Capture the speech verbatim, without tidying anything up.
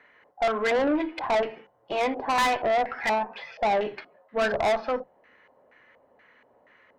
A range-type anti-aircraft sight was also